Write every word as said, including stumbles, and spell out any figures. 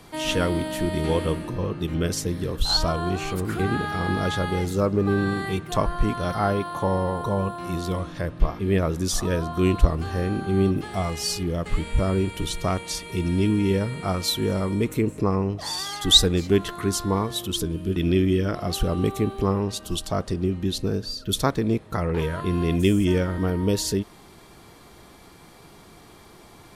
share with you the word of God, the message of salvation, and I shall be examining a topic that I call God is your helper. Even as this year is going to an end, even as you are preparing to start a new year, as we are making plans to celebrate Christmas, to celebrate the new year, as we are making plans to start a new business, to start a new career in the new year, my message